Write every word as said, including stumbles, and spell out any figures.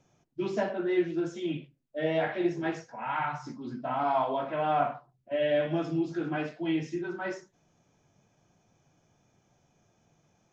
dos sertanejos, assim, é, aqueles mais clássicos e tal, aquela, é, umas músicas mais conhecidas, mas